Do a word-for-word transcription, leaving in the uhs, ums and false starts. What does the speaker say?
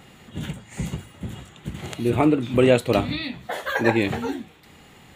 दिखा अंदर बढ़िया थोड़ा देखिए।